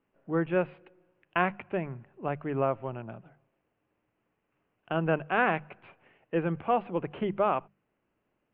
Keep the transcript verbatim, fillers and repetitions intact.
we're just acting like we love one another. And an act is impossible to keep up